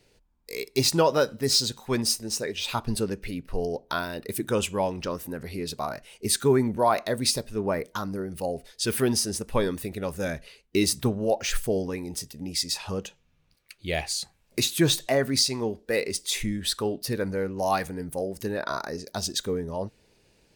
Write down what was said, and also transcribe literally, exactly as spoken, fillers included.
it's not that this is a coincidence that it just happened to other people, and if it goes wrong, Jonathan never hears about it. It's going right every step of the way, and they're involved. So, for instance, the point I'm thinking of there is the watch falling into Denise's hood. Yes. It's just every single bit is too sculpted, and they're alive and involved in it as, as it's going on.